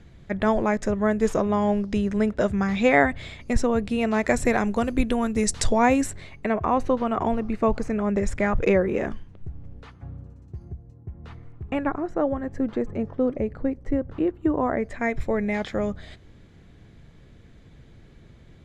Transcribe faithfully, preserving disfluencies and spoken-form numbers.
I don't like to run this along the length of my hair. And so again, like I said, I'm going to be doing this twice, and I'm also going to only be focusing on the scalp area. And I also wanted to just include a quick tip. If you are a type for natural